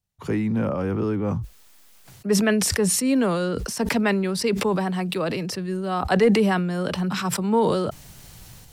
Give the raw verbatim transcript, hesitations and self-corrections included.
Ukraine, og jeg ved ikke hvad. Hvis man skal sige noget, så kan man jo se på, hvad han har gjort indtil videre. Og det er det her med, at han har formået